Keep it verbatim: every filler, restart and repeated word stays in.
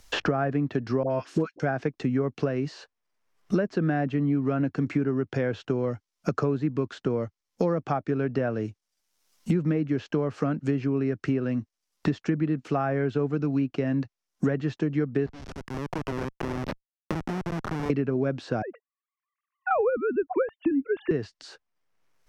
striving to draw foot traffic to your place. Let's imagine you run a computer repair store, a cozy bookstore, or a popular deli. You've made your storefront visually appealing, distributed flyers over the weekend, registered your business, created a website. However, the question persists.